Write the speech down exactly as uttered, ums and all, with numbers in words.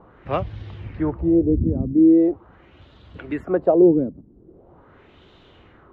था, क्योंकि देखिए अभी बीस में चालू हो गया था,